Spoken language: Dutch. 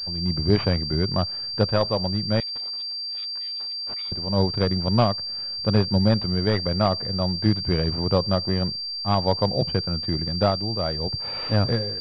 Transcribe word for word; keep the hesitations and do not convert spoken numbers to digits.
die niet bewust zijn gebeurd, maar dat helpt allemaal niet mee. Van overtreding van N A C, dan is het momentum weer weg bij N A C en dan duurt het weer even voordat N A C weer een aanval kan opzetten natuurlijk. En daar doelde hij op. Ja. Uh,